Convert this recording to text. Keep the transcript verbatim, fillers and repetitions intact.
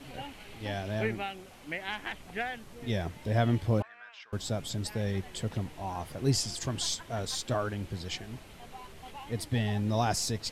Yeah, they haven't, may ahas dyan. Yeah, they haven't put him at shortstop since they took him off. At least it's from a starting position. It's been the last six